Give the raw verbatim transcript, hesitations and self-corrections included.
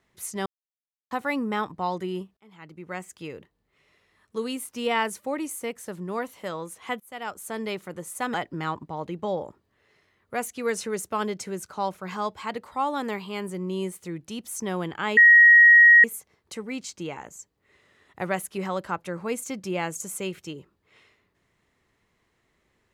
snow covering Mount Baldy and had to be rescued. Luis Diaz, forty-six, of North Hills, had set out Sunday for the summit at Mount Baldy Bowl. Rescuers who responded to his call for help had to crawl on their hands and knees through deep snow and ice to reach Diaz. A rescue helicopter hoisted Diaz to safety.